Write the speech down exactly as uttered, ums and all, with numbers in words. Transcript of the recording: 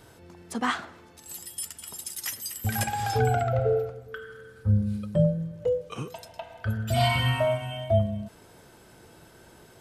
走吧。